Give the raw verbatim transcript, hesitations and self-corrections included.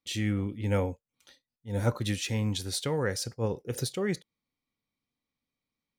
do you, you know, you know, how could you change the story? I said, well, if the story is